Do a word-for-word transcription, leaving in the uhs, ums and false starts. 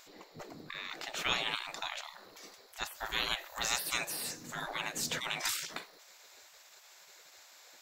Uh, control unit enclosure. Thus preventing resistance for when it's turning.